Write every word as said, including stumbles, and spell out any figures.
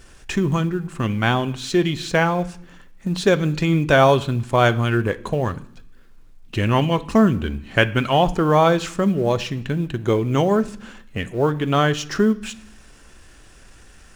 two hundred from Mound City South, and seventeen thousand five hundred at Corinth. General McClernand had been authorized from Washington to go north and organize troops